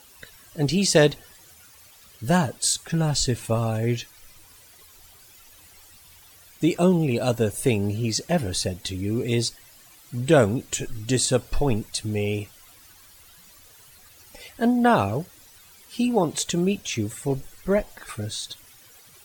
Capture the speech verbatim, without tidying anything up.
And he said, "That's classified." The only other thing he's ever said to you is, "Don't disappoint me." And now he wants to meet you for breakfast.